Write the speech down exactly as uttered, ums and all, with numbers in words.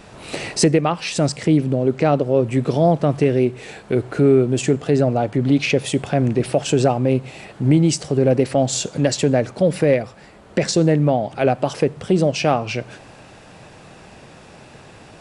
Ces démarches s'inscrivent dans le cadre du grand intérêt que Monsieur le Président de la République, chef suprême des Forces armées, ministre de la Défense nationale, confère personnellement à la parfaite prise en charge